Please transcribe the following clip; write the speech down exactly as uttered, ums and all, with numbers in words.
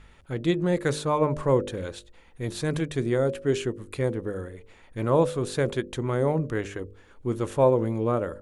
I did make a solemn protest and sent it to the Archbishop of Canterbury, and also sent it to my own bishop with the following letter.